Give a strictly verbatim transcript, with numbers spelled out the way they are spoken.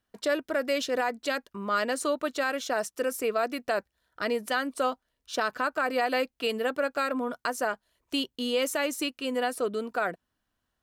हिमाचल प्रदेश राज्यांत मानसोपचारशास्त्र सेवा दितात आनी जांचो शाखा कार्यालय केंद्र प्रकार म्हूण आसा तीं ईएसआयसी केंद्रां सोदून काड.